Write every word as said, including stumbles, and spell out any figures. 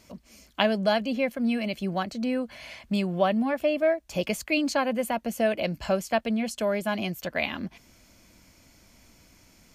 I would love to hear from you. And if you want to do me one more favor, take a screenshot of this episode and post up in your stories on Instagram.